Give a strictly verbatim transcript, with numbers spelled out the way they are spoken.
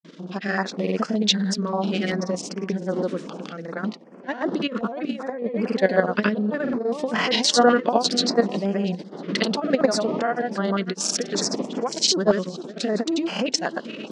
Pat may clench her small hands as sleeping her little foot upon the ground. I'd be a very, very wicked girl. I'm never full of extra bosses in vain. And Tommy makes a perfect line of suspicious. What she will, but I do hate that.